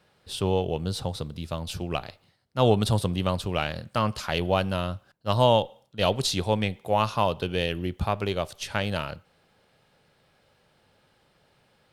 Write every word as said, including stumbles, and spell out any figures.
说我们从什么地方出来。那我们从什么地方出来？当然台湾啊，然后了不起后面括号对不对 ？Republic of China。